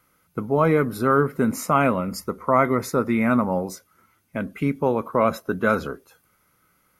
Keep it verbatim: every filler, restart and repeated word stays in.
The boy observed in silence the progress of the animals and people across the desert.